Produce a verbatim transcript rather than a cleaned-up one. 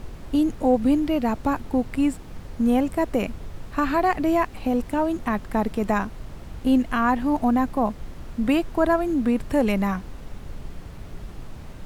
ᱤᱧ ᱳᱵᱷᱮᱱ ᱨᱮ ᱨᱟᱯᱟᱜ ᱠᱩᱠᱤᱡ ᱧᱮᱞ ᱠᱟᱛᱮ ᱦᱟᱦᱟᱲᱟᱜ ᱨᱮᱭᱟᱜ ᱦᱮᱞᱠᱟᱣᱤᱧ ᱟᱴᱠᱟᱨ ᱠᱮᱫᱟ ᱾ ᱤᱧ ᱟᱨᱦᱚᱸ ᱚᱱᱟ ᱠᱚ ᱵᱮᱠ ᱠᱚᱨᱟᱣᱤᱧ ᱵᱤᱨᱛᱷᱟᱹ ᱞᱮᱱᱟ ᱾